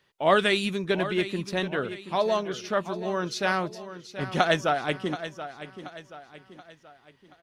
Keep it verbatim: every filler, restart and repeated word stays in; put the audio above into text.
Are they even going to be a contender? Be a How long is Trevor Lawrence out? And guys, I, I can, I can, I can.